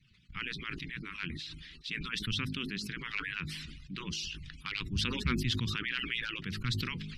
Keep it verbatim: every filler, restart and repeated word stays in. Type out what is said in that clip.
Alex Martínez Nogales, siendo estos actos de extrema gravedad. dos. Al acusado Francisco Javier Almeida López Castro,